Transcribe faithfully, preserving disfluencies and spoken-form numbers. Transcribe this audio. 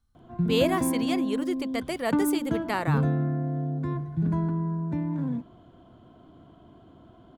பேராசிரியர் இறுதி திட்டத்தை ரத்து செய்து விட்டாரா?